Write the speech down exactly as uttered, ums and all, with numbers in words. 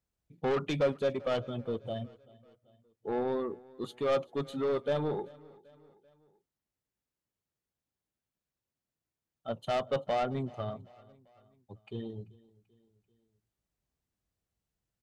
Horticulture department होता है। और उसके बाद कुछ जो होता है वो। अच्छा, आपका फार्मिंग था। ओके।